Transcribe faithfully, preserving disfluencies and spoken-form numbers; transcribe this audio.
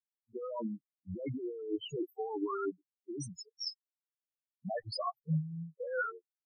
they're all regular, straightforward businesses. Microsoft, they're